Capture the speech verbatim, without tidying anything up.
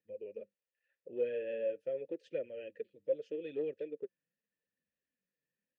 الموضوع ده. و فما كنتش لا ما كنت باخلّص شغلي الover time ده كنت